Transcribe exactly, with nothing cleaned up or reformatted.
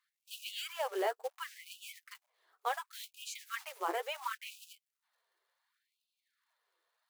எங்க ஏரியாவுல குப்பை நிறைய இருக்கு. ஆனா கார்ப்பரேஷன் வண்டி வரவே மாட்டேங்குது.